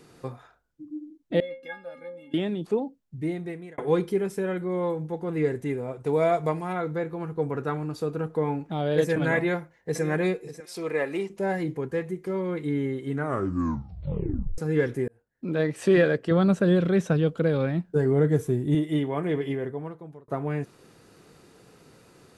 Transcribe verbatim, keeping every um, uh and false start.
Oh, Eh, ¿qué onda, Reni? Bien, ¿y tú? bien, bien, mira, hoy quiero hacer algo un poco divertido. Te voy a- vamos a ver cómo nos comportamos nosotros con A ver, échamelo. escenarios, escenarios surrealistas, hipotéticos y, y nada, cosas divertidas. De, sí, de aquí van a salir risas, yo creo, ¿eh? Seguro que sí. Y, y bueno, y, y ver cómo nos comportamos en